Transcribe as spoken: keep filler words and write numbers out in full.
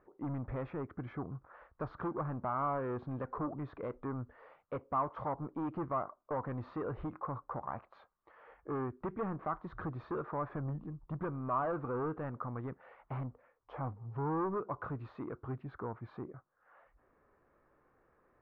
i min Pasha-ekspedition, der skriver han bare øh, sådan lakonisk, at, øh, at bagtroppen ikke var organiseret helt kor- korrekt. Øh, det bliver han faktisk kritiseret for af familien. De bliver meget vrede, da han kommer hjem, at han tør våge at kritisere britiske officerer.